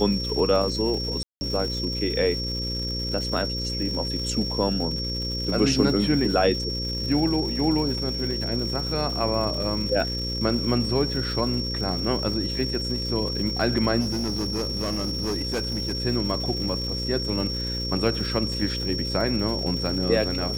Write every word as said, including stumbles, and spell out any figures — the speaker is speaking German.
und oder so, und dann sagst du, okay, ey, lass mal einfach das Leben auf dich zukommen und du also wirst schon irgendwie geleitet. YOLO, YOLO ist natürlich eine Sache, aber ähm, ja. man, man sollte schon, klar, ne? Also ich rede jetzt nicht so im allgemeinen Sinne, so, sondern so, ich setze mich jetzt hin und mal gucken, was passiert, sondern man sollte schon zielstrebig sein, ne? Und seine, ja, seine